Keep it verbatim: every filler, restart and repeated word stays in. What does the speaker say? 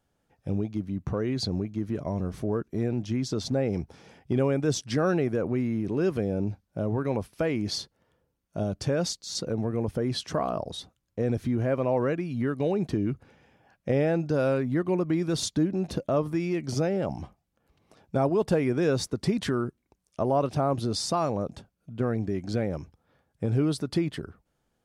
And we give you praise and we give you honor for it in Jesus' name. You know, in this journey that we live in, uh, we're going to face uh, tests and we're going to face trials. And if you haven't already, you're going to. And uh, you're going to be the student of the exam. Now, I will tell you this, the teacher a lot of times is silent during the exam. And who is the teacher?